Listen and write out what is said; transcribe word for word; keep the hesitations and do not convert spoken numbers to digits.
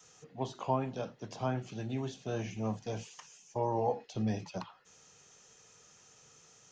was coined at the time for the newest version of the photometer.